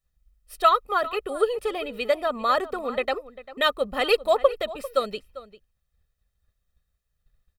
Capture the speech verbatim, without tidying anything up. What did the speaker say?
Stock market ఊహించలేని విధంగా మారుతూ ఉండటం నాకు భలే కోపం తెప్పిస్తోంది.